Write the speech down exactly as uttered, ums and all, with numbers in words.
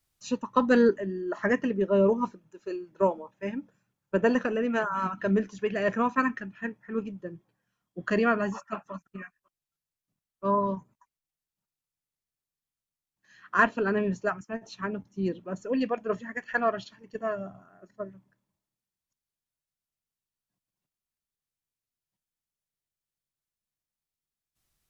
مش هتقبل الحاجات اللي بيغيروها في الد- في الدراما، فاهم؟ فده اللي خلاني ما كملتش بقية، لكن هو فعلا كان حلو حلو جدا، وكريم عبد العزيز كان فظيع. اه، عارفه الانمي بس لا ما سمعتش عنه كتير، بس قول لي برضه لو في حاجات حلوه رشح لي كده اتفرج.